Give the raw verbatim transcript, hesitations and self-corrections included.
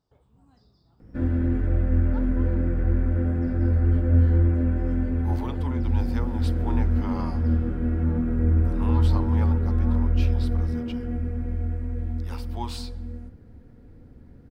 Cuvântul lui Dumnezeu ne spune că în întâi Samuel, în capitolul cincisprezece, i-a spus